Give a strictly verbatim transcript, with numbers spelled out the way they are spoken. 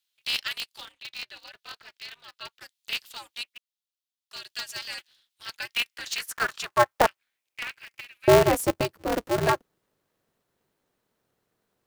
आनी क्वॉन्टिटी दवरपा खातीर म्हाका प्रत्येक फावटी करता जाल्यार म्हाका ती तशीच करची पडटा त्या खातीर वेळ रेसिपीक भरपूर लागता